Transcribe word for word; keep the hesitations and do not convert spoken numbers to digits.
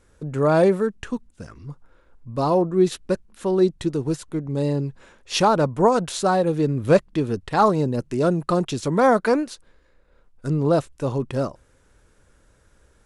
The driver took them, bowed respectfully to the whiskered man, shot a broadside of invective Italian at the unconscious Americans, and left the hotel.